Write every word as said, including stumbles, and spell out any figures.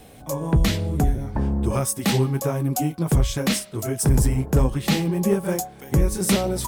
Oh yeah. Du hast dich wohl mit deinem Gegner verschätzt. Du willst den Sieg, doch ich nehm ihn dir weg. Jetzt ist alles